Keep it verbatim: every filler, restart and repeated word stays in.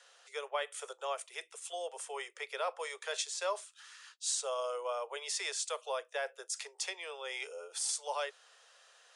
You got to wait for the knife to hit the floor before you pick it up or you'll cut yourself. So uh, when you see a stock like that that's continually uh, slide